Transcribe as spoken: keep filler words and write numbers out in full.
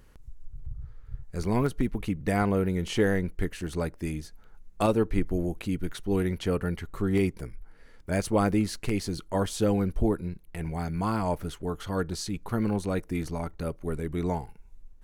As long as people keep downloading and sharing pictures like these, other people will keep exploiting children to create them. That's why these cases are so important and why my office works hard to see criminals like these locked up where they belong.